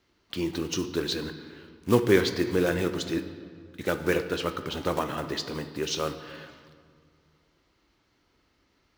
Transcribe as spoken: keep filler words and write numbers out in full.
kiintynyt suhteellisen nopeasti, että meillä helposti ikään kuin verrattaisiin vaikkapa sanotaan vanhaan testamenttiin, jossa on